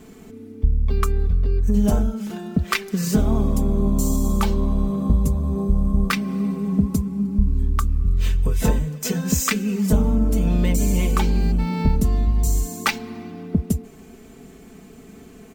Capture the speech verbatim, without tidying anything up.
Love Zone, where fantasies only made.